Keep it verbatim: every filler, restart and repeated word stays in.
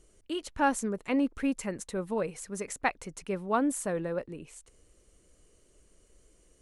Each person with any pretense to a voice was expected to give one solo at least.